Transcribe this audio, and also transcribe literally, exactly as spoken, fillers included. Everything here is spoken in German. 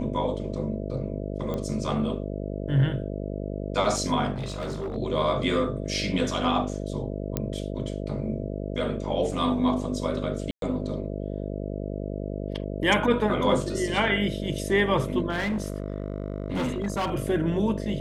baut und dann, dann verläuft es im Sande. Mhm. Das meine ich. Also, oder wir schieben jetzt einer ab. So. Und gut, dann werden ein paar Aufnahmen gemacht von zwei, drei Fliegern und dann. Ja, gut, dann, das, ja, ich, ich sehe, was du meinst. Das ist aber vermutlich